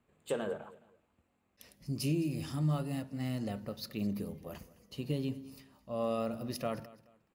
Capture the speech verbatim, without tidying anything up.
चलें ज़रा जी, हम आ गए अपने लैपटॉप स्क्रीन के ऊपर। ठीक है जी, और अभी स्टार्ट